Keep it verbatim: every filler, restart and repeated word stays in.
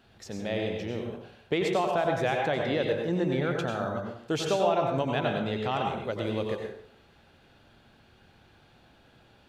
in May and June, based off that exact idea that in the near term, there's still a lot of momentum in the economy, whether you look at